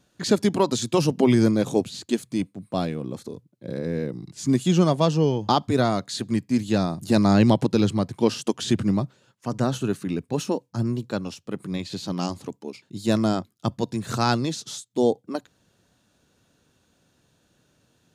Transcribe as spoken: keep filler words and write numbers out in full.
αυτή η πρόταση. Τόσο πολύ δεν έχω σκεφτεί που πάει όλο αυτό. Ε, συνεχίζω να βάζω άπειρα ξυπνητήρια για να είμαι αποτελεσματικός στο ξύπνημα. Φαντάσου ρε φίλε, πόσο ανίκανος πρέπει να είσαι σαν άνθρωπος για να αποτυγχάνεις στο να